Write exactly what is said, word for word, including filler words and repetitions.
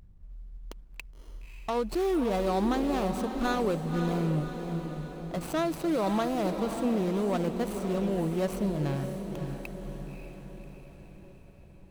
Algeria yɛ ɔman a ɛso paa wɔ aduanan mu. Ɛsan nso yɛ ɔman a ɛtɔ so mmienu wɔ ne kɛseɛ mu wɔ wiase nyinaa.